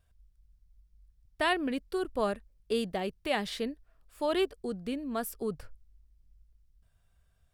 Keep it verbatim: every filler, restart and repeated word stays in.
তার মৃত্যুর পর এই দায়িত্বে আসেন ফরীদ উদ্দীন মাসঊদ।